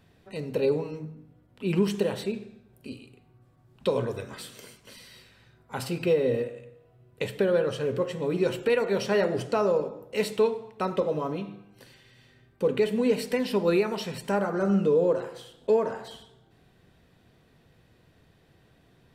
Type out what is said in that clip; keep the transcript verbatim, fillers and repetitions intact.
entre un ilustre así y todos los demás. Así que espero veros en el próximo vídeo. Espero que os haya gustado esto, tanto como a mí, porque es muy extenso, podríamos estar hablando horas, horas.